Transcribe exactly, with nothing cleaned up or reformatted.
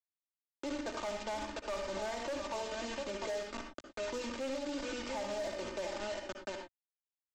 This is a contrast because American policy makers who intuitively see China as a threat